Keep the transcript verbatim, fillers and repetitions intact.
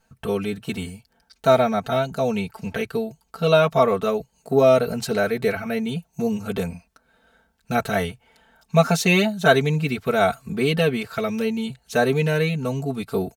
ट' लिरगिरि तारानाथआ गावनि खुंथायखौ खोला भारतआव गुवार ओनसोलारि देरहानायनि मुं होदों। नाथाय माखासे जारिमिनगिरिफोरा बे दाबि खालामनायनि जारिमिनारि नंगुबैखौ